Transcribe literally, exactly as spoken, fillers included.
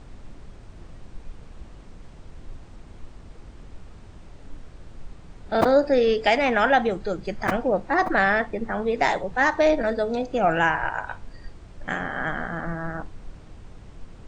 Ừ thì cái này nó là biểu tượng chiến thắng của Pháp mà, chiến thắng vĩ đại của Pháp ấy, nó giống như kiểu là à,